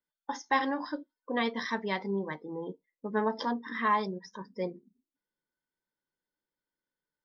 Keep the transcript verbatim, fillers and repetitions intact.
Os bernwch y gwnaed y chafiad yn niwed i mi, rwy fy modlon parhau yn fy strodyn.